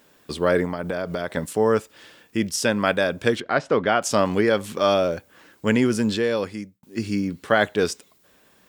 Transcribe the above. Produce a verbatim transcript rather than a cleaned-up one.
was writing my dad back and forth. He'd send my dad pictures. I still got some. We have, uh, when he was in jail, he, he practiced